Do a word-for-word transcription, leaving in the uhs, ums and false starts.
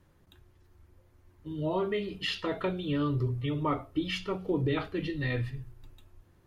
Um homem está caminhando em uma pista coberta de neve.